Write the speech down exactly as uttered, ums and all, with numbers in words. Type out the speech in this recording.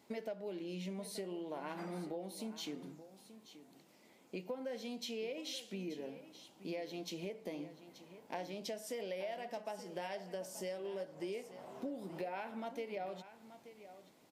metabolismo celular num bom sentido. E quando a gente expira e a gente retém, a gente acelera a capacidade da célula de purgar material de